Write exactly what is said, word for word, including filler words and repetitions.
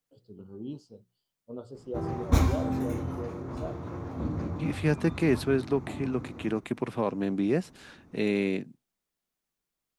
este, lo revise. O no sé si ya se lo enviaron, si ya lo puede revisar. Y fíjate que eso es lo que, lo que quiero que por favor me envíes. Eh,